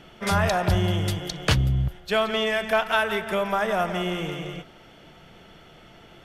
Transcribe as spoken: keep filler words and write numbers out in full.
Miami, Jamaica, Alico, Miami.